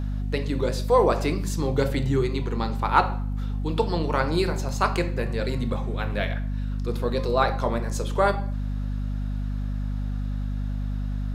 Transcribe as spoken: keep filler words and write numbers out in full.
Thank you guys for watching. Semoga video ini bermanfaat untuk mengurangi rasa sakit dan nyeri di bahu Anda ya. Don't forget to like, comment, and subscribe.